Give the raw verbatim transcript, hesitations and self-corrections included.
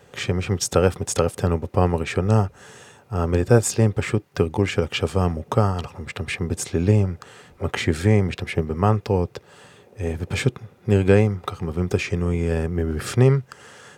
כשמי שמצטרף, מצטרף לנו בפעם הראשונה, המדיטציה אצלי הם פשוט תרגול של הקשבה עמוקה, אנחנו משתמשים בצלילים, מקשיבים, משתמשים במנטרות, ופשוט נרגעים, ככה מביאים את השינוי מבפנים,